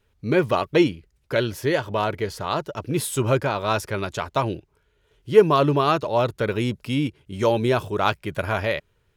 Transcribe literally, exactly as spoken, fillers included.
میں واقعی کل سے اخبار کے ساتھ اپنی صبح کا آغاز کرنا چاہتا ہوں۔ یہ معلومات اور ترغیب کی یومیہ خوراک کی طرح ہے۔